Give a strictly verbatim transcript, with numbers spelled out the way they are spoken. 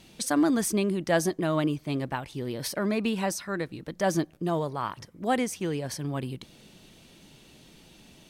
For someone listening who doesn't know anything about Helios, or maybe has heard of you but doesn't know a lot, what is Helios and what do you do?